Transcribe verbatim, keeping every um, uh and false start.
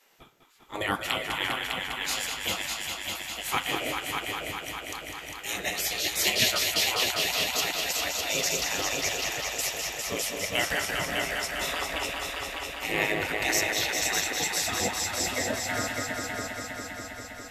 on the arcade. And I guess it's just